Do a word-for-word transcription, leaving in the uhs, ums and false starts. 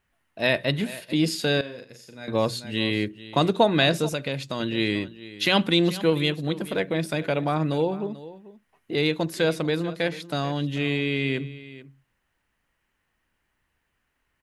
É, é difícil é, esse negócio de. Quando começa essa questão de. Tinha primos que eu vinha com muita frequência em que eu era mais novo, e aí aconteceu essa mesma questão de.